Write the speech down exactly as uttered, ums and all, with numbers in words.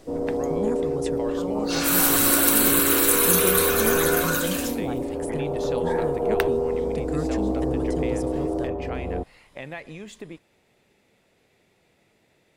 Never was her power or You need to sell stuff to California. We need to sell stuff to Japan and China. And that used to be